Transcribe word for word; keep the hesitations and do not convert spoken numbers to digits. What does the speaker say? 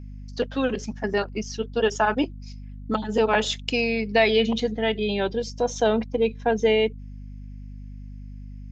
estrutura, assim, fazer estrutura, sabe? Mas eu acho que daí a gente entraria em outra situação que teria que fazer